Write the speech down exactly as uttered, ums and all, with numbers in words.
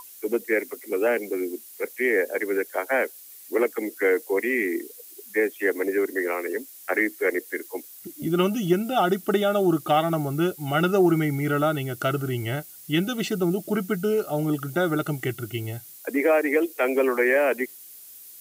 விபத்து ஏற்பட்டுள்ளதா என்பது பற்றி அறிவதற்காக விளக்கம் கோரி தேசிய மனித உரிமைகள் ஆணையம் அறிவிப்பு அனுப்பியிருக்கும். இதுல வந்து எந்த அடிப்படையான ஒரு காரணம் வந்து மனித உரிமை மீறலா நீங்க கருதுறீங்க? எந்த விஷயத்த வந்து குறிப்பிட்டு அவங்ககிட்ட விளக்கம் கேட்டிருக்கீங்க? அதிகாரிகள் தங்களுடைய அதி